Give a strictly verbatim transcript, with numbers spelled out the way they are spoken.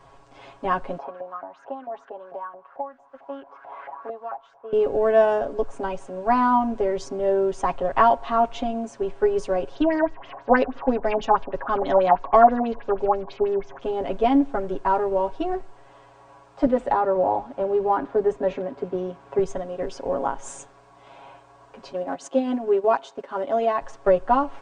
Now continuing on our scan, we're scanning down towards the feet. We watch the aorta, looks nice and round. There's no saccular outpouchings. We freeze right here. Right before we branch off into common iliac arteries, we're going to scan again from the outer wall here to this outer wall, and we want for this measurement to be three centimeters or less. Continuing our scan, we watch the common iliacs break off.